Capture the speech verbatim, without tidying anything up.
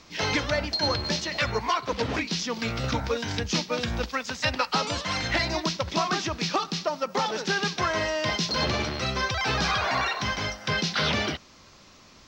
Get ready for adventure and remarkable feats. You'll meet Coopers and Troopers, the princess and the others. Hanging with the plumbers, you'll be hooked on the brothers to the bridge.